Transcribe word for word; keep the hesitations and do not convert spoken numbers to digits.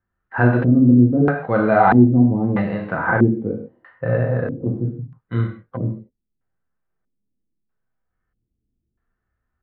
هل ده تمام بالنسبة لك ولا عايز نوع معين انت حابب آه، تصرفه؟ امم